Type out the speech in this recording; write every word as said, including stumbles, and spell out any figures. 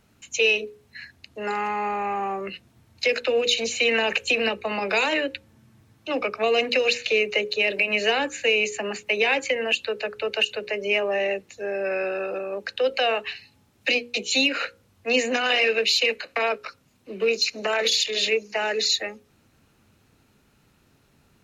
детей, на те, кто очень сильно активно помогают, ну, как волонтерские такие организации, самостоятельно что-то, кто-то что-то делает, кто-то притих, не зная вообще, как быть дальше, жить дальше.